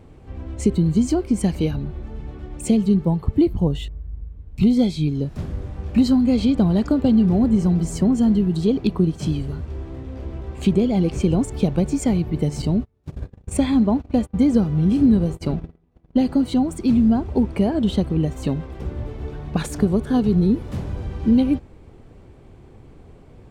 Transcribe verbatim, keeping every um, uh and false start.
C'est une vision qui s'affirme, celle d'une banque plus proche, plus agile, plus engagée dans l'accompagnement des ambitions individuelles et collectives. Fidèle à l'excellence qui a bâti sa réputation, Saham Bank place désormais l'innovation, la confiance et l'humain au cœur de chaque relation. Parce que votre avenir mérite